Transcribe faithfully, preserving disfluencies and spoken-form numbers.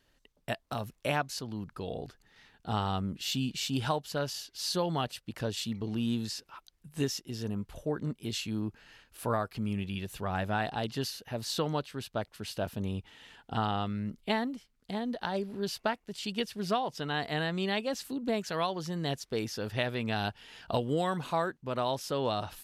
of absolute gold. Um, she she helps us so much because she believes this is an important issue for our community to thrive. I, I just have so much respect for Stephanie, um, and and I respect that she gets results. And I and I mean, I guess food banks are always in that space of having a a warm heart, but also a